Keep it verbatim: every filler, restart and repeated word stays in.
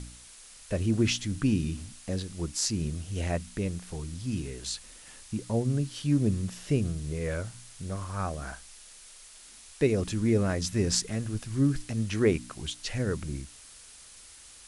that he wished to be, as it would seem he had been for years, the only human thing near Norhala. Failed to realize this, and with Ruth and Drake was terribly,